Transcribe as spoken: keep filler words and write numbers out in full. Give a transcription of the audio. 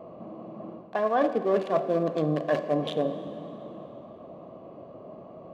I want to go shopping in Ascension.